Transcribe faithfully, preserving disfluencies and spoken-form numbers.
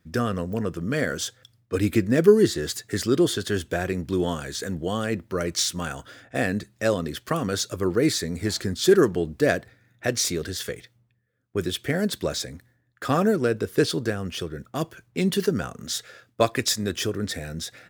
done on one of the mares, but he could never resist his little sister's batting blue eyes and wide, bright smile, and Eleni's promise of erasing his considerable debt had sealed his fate. With his parents' blessing, Connor led the Thistledown children up into the mountains, buckets in the children's hands,